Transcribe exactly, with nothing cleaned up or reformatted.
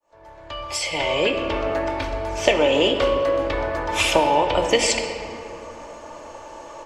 two, three, four of the